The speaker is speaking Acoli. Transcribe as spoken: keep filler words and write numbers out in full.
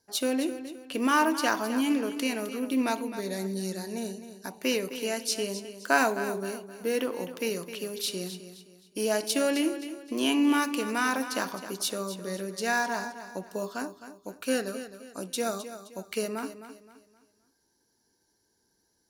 Actually, kimaro chako nying lutino rudi ma gubedo anyira ni apio ki acien ka awobe bedo opio ki ocien. I acholi, nying ma kimaro chako pi co bedo Jara, Opoka, Okelo, Ojok, Okema.